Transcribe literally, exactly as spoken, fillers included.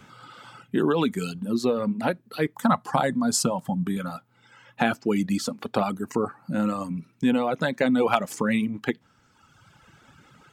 You're really good. It was, um, I, I kind of pride myself on being a halfway decent photographer. And, um, you know, I think I know how to frame pic-